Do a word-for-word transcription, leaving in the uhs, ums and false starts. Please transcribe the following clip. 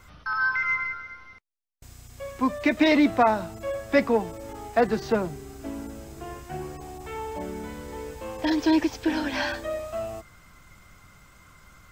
Puke peripa, Peko, Edison. Dungeon Explorer.